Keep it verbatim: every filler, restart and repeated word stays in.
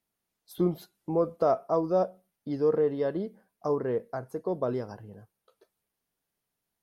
Zuntz mota hau da idorreriari aurre hartzeko baliagarriena.